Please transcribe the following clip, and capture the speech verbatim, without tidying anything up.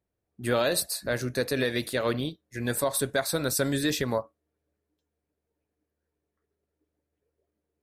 Du reste, ajouta-t-elle avec ironie, je ne force personne à s'amuser chez moi.